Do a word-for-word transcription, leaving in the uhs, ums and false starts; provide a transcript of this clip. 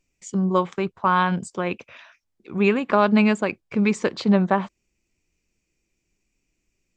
some lovely plants. Like really gardening is like can be such an investment